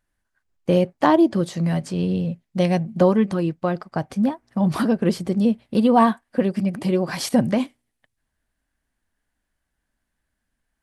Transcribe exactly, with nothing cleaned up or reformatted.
내 딸이 더 중요하지. 내가 너를 더 이뻐할 것 같으냐? 엄마가 그러시더니, 이리 와. 그리고 그냥 데리고 가시던데.